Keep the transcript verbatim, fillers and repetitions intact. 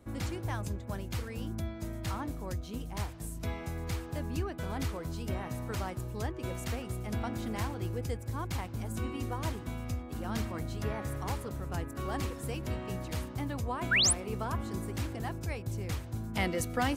The two thousand twenty-three Encore G X. The Buick Encore G X provides plenty of space and functionality with its compact S U V body. The Encore G X also provides plenty of safety features and a wide variety of options that you can upgrade to, and is priced